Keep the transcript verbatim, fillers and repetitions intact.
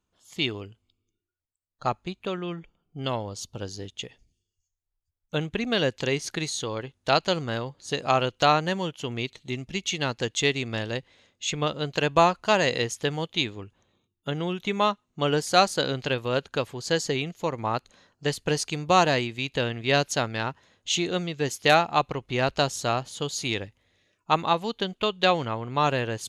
Fiul. Capitolul nouăsprezece. În primele trei scrisori, tatăl meu se arăta nemulțumit din pricina tăcerii mele și mă întreba care este motivul. În ultima, mă lăsa să întrevăd că fusese informat despre schimbarea ivită în viața mea și îmi vestea apropiata sa sosire. Am avut întotdeauna un mare respect